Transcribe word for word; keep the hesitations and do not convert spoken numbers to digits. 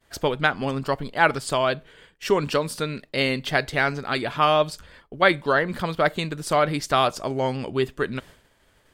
spot with Matt Moylan dropping out of the side. Sean Johnston and Chad Townsend are your halves. Wade Graham comes back into the side. He starts along with Britton